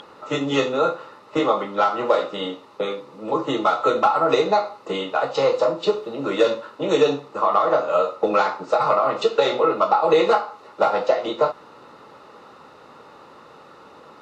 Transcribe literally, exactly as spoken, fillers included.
Thiên nhiên nữa, khi mà mình làm như vậy thì mỗi khi mà cơn bão nó đến đó thì đã che chắn trước cho những người dân. Những người dân họ nói rằng ở cùng làng cùng xã họ nói là trước đây mỗi lần mà bão đến đó là phải chạy đi các